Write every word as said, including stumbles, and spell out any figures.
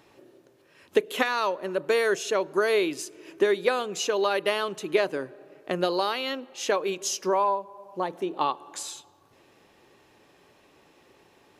The cow and the bear shall graze, their young shall lie down together, and the lion shall eat straw like the ox.